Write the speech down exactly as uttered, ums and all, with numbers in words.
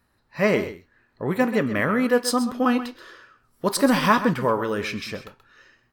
Hey, are we going to get married at some point? What's going to happen to our relationship?